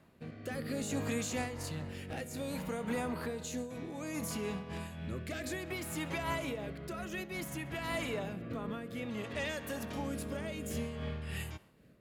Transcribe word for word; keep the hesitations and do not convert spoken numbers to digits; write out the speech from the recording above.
Так хочу кричать, от своих проблем хочу уйти. Но как же без тебя я, кто же без тебя я? Помоги мне этот путь пройти.